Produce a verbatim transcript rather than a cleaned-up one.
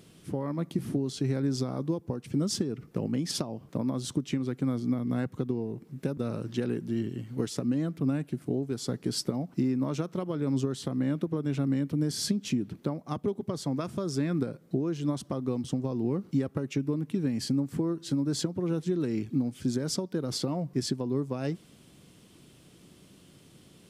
forma que fosse realizado o aporte financeiro, então mensal. Então nós discutimos aqui na, na, na época do, até da, de, de orçamento, né, que houve essa questão, e nós já trabalhamos o orçamento, o planejamento nesse sentido. Então a preocupação da Fazenda, hoje nós pagamos um valor e a partir do ano que vem, se não for, se não descer um projeto de lei, não fizer essa alteração, esse valor vai